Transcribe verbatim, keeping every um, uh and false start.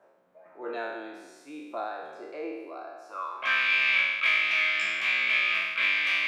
We're now doing C five to A flat, so